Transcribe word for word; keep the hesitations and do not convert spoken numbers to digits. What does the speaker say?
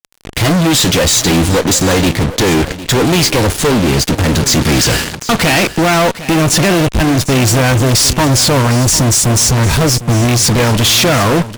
Can you suggest, Steve, what this lady could do to at least get a full year's dependency visa? Okay, well, you know, to get a dependent visa, the sponsor, in this instance her husband, needs to be able to show